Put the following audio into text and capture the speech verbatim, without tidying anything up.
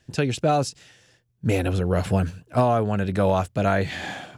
Tell your spouse, man, it was a rough one. Oh, I wanted to go off, but I